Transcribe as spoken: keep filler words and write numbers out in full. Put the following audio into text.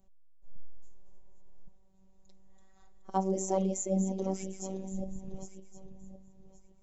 А вы с Алисой не дружите?